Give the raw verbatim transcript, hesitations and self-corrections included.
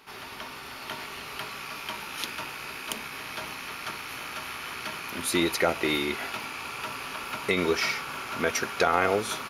You see it's got the English metric dials.